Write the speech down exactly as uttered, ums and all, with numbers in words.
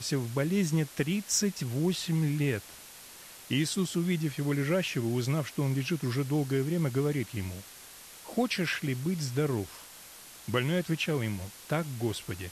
в болезни тридцать восемь лет. Иисус, увидев его лежащего, узнав, что он лежит уже долгое время, говорит ему: «Хочешь ли быть здоров?» Больной отвечал ему: «Так, Господи,